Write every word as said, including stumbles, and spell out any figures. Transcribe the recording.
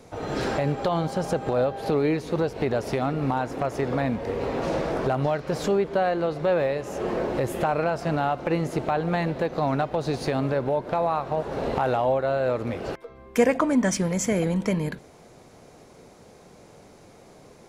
Entonces se puede obstruir su respiración más fácilmente. La muerte súbita de los bebés está relacionada principalmente con una posición de boca abajo a la hora de dormir. ¿Qué recomendaciones se deben tener